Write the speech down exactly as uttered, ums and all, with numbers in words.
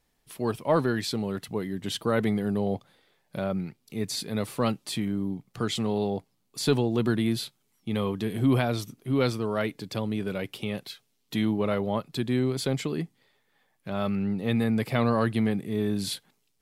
forth are very similar to what you're describing there, Noel. Um, it's an affront to personal civil liberties. You know, who has who has the right to tell me that I can't do what I want to do, essentially? Um, and then the counter argument is,